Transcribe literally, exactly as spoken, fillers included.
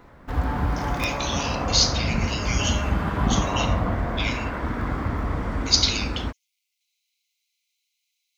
Alkohol ist keine Lösung, sondern ein Destillat.